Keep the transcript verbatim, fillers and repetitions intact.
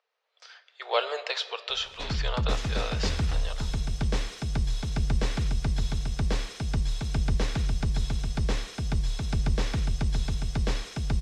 Igualmente exportó su producción a otras ciudades españolas.